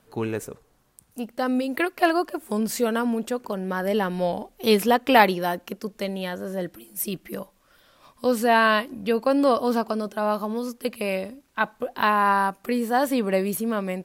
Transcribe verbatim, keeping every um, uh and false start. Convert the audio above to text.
cool eso. Y también creo que algo que funciona mucho con Madel Amó es la claridad que tú tenías desde el principio. O sea, yo cuando, o sea, cuando trabajamos de que a, a prisas y brevísimamente,